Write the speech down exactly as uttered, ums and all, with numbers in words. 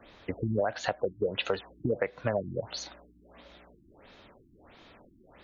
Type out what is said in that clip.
It's a more accepted range for specific melodies.